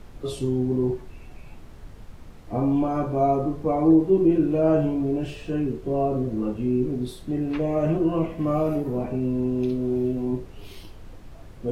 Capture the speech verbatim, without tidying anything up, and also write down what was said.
رسوله أما بعد فأعوذ بالله من الشيطان الرجيم بسم الله الرحمن الرحيم